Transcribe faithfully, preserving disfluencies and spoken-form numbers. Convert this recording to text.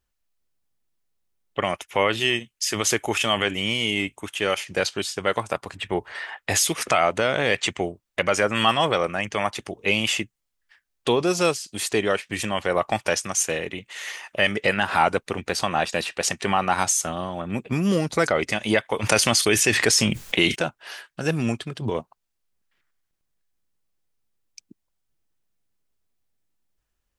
Pronto, pode. Se você curte novelinha e curte, eu acho que dez por cento você vai cortar. Porque, tipo, é surtada, é tipo, é baseada numa novela, né? Então ela, tipo, enche todos as- os estereótipos de novela acontecem na série. É, é narrada por um personagem, né? Tipo, é sempre uma narração. É mu- muito legal. E, tem, e acontece umas coisas e você fica assim, eita, mas é muito, muito boa.